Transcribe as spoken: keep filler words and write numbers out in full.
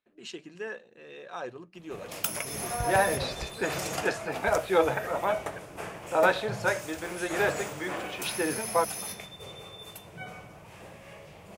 Bir şekilde e, ayrılıp gidiyorlar. Yani stresine atıyorlar ama dalaşırsak, birbirimize girersek büyük suç işleriz.